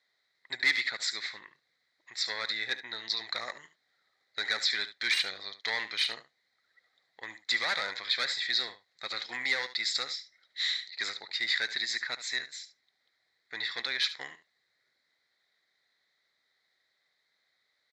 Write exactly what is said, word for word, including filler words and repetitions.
'ne Babykatze gefunden. Und zwar war die hinten in unserem Garten. Da sind ganz viele Büsche, also Dornbüsche. Und die war da einfach, ich weiß nicht wieso. Hat halt rummiaut, dies, das. Ich hab gesagt, okay, ich rette diese Katze jetzt. Bin ich runtergesprungen.